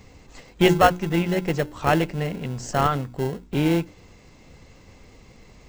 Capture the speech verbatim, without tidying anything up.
ये इस बात की दलील है कि जब खालिक ने इंसान को एक